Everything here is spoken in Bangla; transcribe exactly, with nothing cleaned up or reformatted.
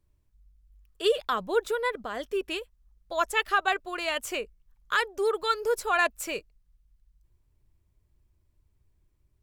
এই আবর্জনার বালতিতে পচা খাবার পড়ে আছে আর দুর্গন্ধ ছড়াচ্ছে।